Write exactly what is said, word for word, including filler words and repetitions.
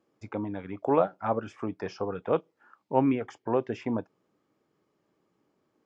Bàsicament agrícola, arbres fruiters sobretot, hom hi explota així mateix.